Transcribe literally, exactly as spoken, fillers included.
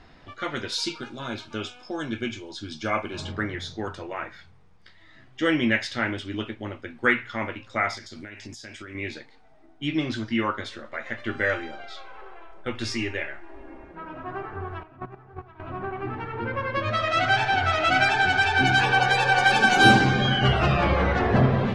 We'll cover the secret lives of those poor individuals whose job it is to bring your score to life. Join me next time as we look at one of the great comedy classics of nineteenth century music, Evenings with the Orchestra by Hector Berlioz. Hope to see you there.